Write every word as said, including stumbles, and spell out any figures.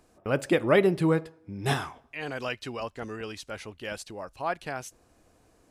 Let's get right into it now. And I'd like to welcome a really special guest to our podcast.